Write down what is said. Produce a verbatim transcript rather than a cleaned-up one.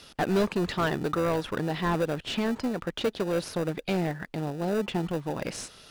At milking time, the girls were in the habit of chanting a particular sort of air in a low, gentle voice.